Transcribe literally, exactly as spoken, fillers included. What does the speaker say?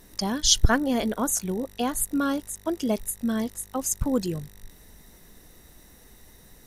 Da sprang er in Oslo erstmals und letztmals aufs Podium.